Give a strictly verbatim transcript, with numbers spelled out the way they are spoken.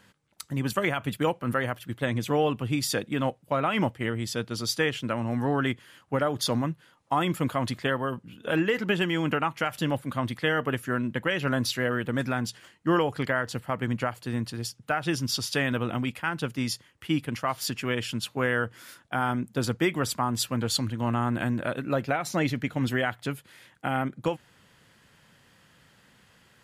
And he was very happy to be up and very happy to be playing his role. But he said, you know, while I'm up here, he said, there's a station down home Rory without someone. I'm from County Clare. We're a little bit immune. They're not drafting him up from County Clare, but if you're in the Greater Leinster area, the Midlands, your local guards have probably been drafted into this. That isn't sustainable, and we can't have these peak and trough situations where um, there's a big response when there's something going on. And uh, like last night, it becomes reactive. Um, gov-